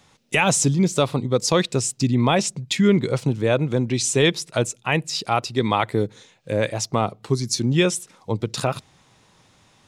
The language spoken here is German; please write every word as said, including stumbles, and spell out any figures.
Ja, Celine ist davon überzeugt, dass dir die meisten Türen geöffnet werden, wenn du dich selbst als einzigartige Marke äh, erstmal positionierst und betrachtest.